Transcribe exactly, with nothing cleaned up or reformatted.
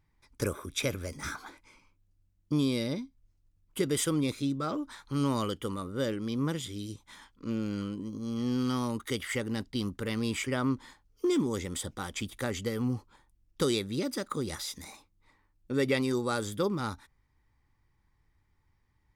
Trochu červenám. Nie? Tebe som nechýbal? No ale to ma veľmi mrzí. No, keď však nad tým premýšľam, nemôžem sa páčiť každému. To je viac ako jasné. Veď ani u vás doma